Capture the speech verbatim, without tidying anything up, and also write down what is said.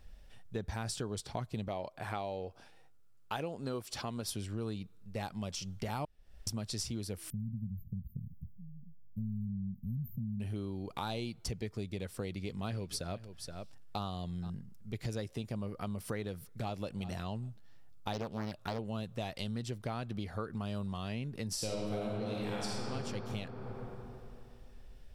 the pastor was talking about how I don't know if Thomas was really that much doubt as much as he was afraid. Who I typically get afraid to get my hopes up, my hopes up. Um, because I think I'm a, I'm afraid of God letting me down. I don't want I don't want that image of God to be hurt in my own mind, and so if I don't really ask for much, I can't